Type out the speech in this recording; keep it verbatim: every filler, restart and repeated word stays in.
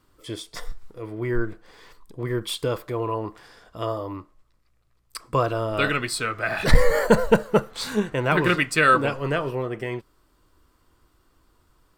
just of weird, weird stuff going on. Um, but uh, they're gonna be so bad, and that they're was, gonna be terrible. That, and that was one of the games.